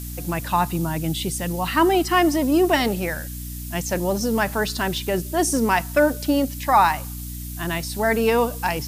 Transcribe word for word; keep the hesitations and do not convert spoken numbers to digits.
like my coffee mug, and she said, well, how many times have you been here? I said, well, this is my first time. She goes, this is my thirteenth try. And I swear to you, I